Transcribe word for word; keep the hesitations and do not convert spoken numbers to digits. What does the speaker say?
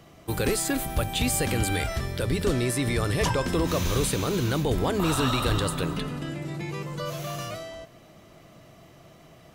वो करे सिर्फ पच्चीस सेकंड्स में। तभी तो नेज़िवियन है डॉक्टरों का भरोसेमंद नंबर वन नेज़ल डिकंजस्टेंट।